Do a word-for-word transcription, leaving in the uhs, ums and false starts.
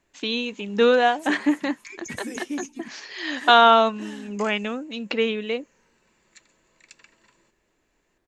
Sí, sin duda. Sí. Um, bueno, increíble.